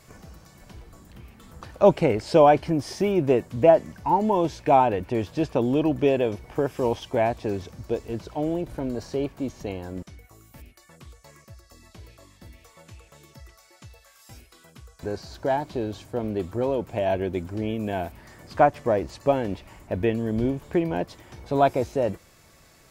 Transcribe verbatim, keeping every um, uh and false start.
Okay, so I can see that that almost got it. There's just a little bit of peripheral scratches, but it's only from the safety sand. The scratches from the Brillo pad or the green uh, Scotch-Brite sponge have been removed pretty much. So like I said,